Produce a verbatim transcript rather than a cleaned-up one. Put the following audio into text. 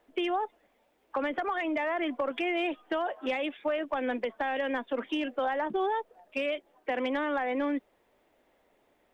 Comenzamos a indagar el porqué de esto y ahí fue cuando empezaron a surgir todas las dudas que terminó en la denuncia